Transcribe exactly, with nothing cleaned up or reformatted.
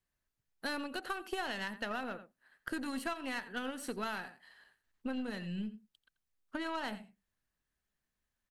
เออมันก็ท่องเที่ยวแหละนะแต่ว่าแบบคือดูช่องเนี้ยเรารู้สึกว่ามันเหมือนเขาเรียกว่าอะไร